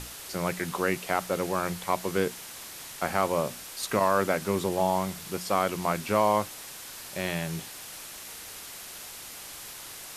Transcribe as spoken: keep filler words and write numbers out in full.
and like a gray cap that I wear on top of it. I have a scar that goes along the side of my jaw, and